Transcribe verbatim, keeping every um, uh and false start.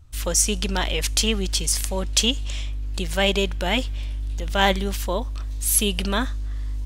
for sigma ft, which is forty, divided by the value for sigma